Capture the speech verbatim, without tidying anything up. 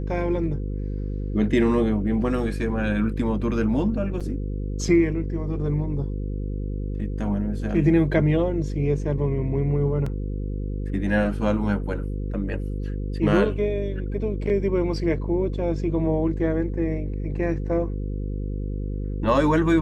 estaba hablando. Igual tiene uno que- bien bueno que se llama El último tour del mundo, algo así. Sí, el último tour del mundo. Sí, está bueno ese Y álbum. tiene un camión, sí, ese álbum es muy, muy bueno. Sí, tiene sus álbumes buenos también. Sí, ¿Y tú mal. qué, qué, tú- qué tipo de música escuchas? Así como últimamente, ¿en, en qué has estado? No, igual voy